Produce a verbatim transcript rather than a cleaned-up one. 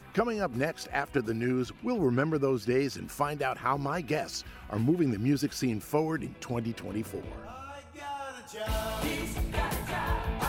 Coming up next after the news, we'll remember those days and find out how my guests are moving the music scene forward in twenty twenty-four. I got a job. He's got a job.